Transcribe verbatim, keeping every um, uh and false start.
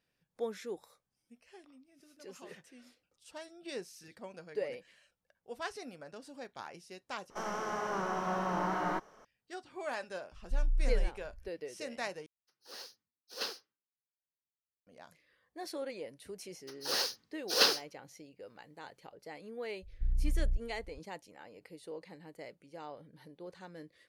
Bonjour。你看你念这个那么好听、就是、穿越时空的回归。对，我发现你们都是会把一些大家、啊、又突然的好像变了一个现代的怎么样？那时候的演出其实对我们来讲是一个蛮大的挑战，因为其实这应该等一下锦囊也可以说看他在比较很多他们